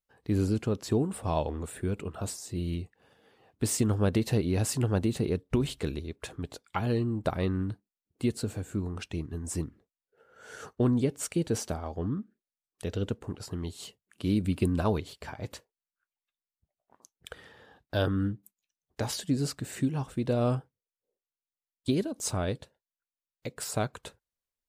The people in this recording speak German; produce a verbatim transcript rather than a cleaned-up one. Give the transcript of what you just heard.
diese Situation vor Augen geführt und hast sie, bist sie nochmal detailliert, hast sie nochmal detailliert durchgelebt mit allen deinen dir zur Verfügung stehenden Sinnen. Und jetzt geht es darum, der dritte Punkt ist nämlich G wie Genauigkeit, ähm, dass du dieses Gefühl auch wieder jederzeit exakt